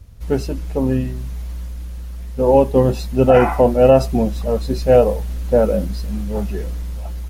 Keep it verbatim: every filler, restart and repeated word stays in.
Specifically, the authors derived from Erasmus are Cicero, Terence, and Virgil.